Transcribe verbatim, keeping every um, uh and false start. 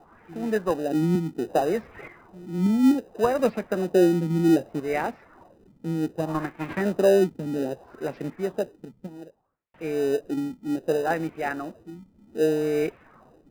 un desdoblamiento, ¿sabes? No me acuerdo exactamente de dónde vienen las ideas, y cuando me concentro y cuando las, las empiezo a expresar eh, en, en la soledad de mi piano, eh,